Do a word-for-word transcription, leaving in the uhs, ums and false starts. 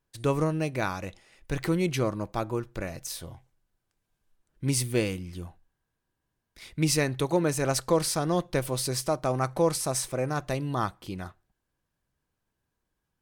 Dovrò negare, perché ogni giorno pago il prezzo. Mi sveglio. Mi sento come se la scorsa notte fosse stata una corsa sfrenata in macchina.